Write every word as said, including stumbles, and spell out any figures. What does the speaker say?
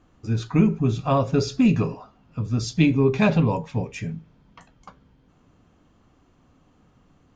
This group was Arthur Spiegel of the Spiegel catalog fortune.